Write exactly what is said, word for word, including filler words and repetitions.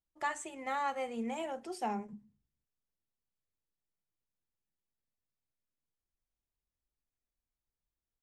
casi nada de dinero, tú sabes.